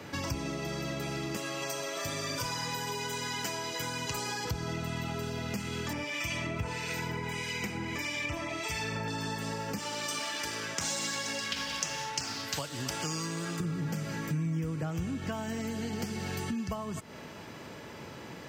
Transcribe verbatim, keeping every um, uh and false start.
Phận tôi nhiều đắng cay bao